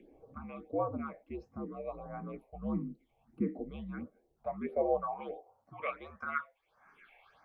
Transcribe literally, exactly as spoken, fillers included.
En el quadre, aquesta mà delegant el fonoll, que com ella també fa bona olor, cura el ventre.